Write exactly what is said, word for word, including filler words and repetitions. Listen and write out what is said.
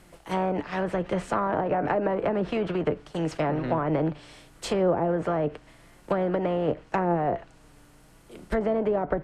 And I was like, this song, like, I'm, I'm, a, I'm a huge We the Kings fan, mm-hmm. one. And two, I was like, when, when they uh, presented the opportunity,